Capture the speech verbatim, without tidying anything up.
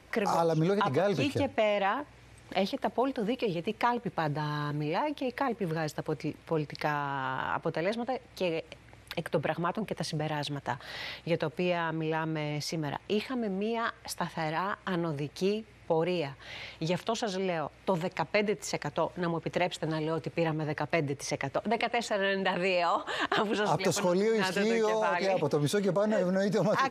Ακριβώς. Αλλά μιλώ για την από κάλπη. Εκεί και πέρα έχετε απόλυτο δίκιο, γιατί η κάλπη πάντα μιλάει και η κάλπη βγάζει τα πολιτικά αποτελέσματα και εκ των πραγμάτων και τα συμπεράσματα για τα οποία μιλάμε σήμερα. Είχαμε μία σταθερά ανωδική πορεία. Γι' αυτό σας λέω το δεκαπέντε τοις εκατό, να μου επιτρέψετε να λέω ότι πήραμε δεκαπέντε τοις εκατό, δεκατέσσερα κόμμα ενενήντα δύο, αφού σας από το σχολείο ισχύει ότι από το μισό και πάνω ευνοείται ο μαθητής.